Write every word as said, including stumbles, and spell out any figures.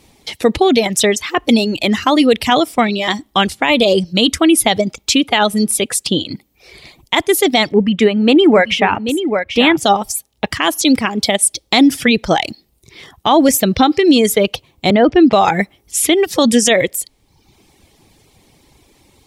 for pole dancers happening in Hollywood, California on Friday, May twenty-seventh, two thousand sixteen. At this event, we'll be doing mini workshops, mini workshops, dance-offs, a costume contest, and free play. All with some pumpin' music, an open bar, sinful desserts,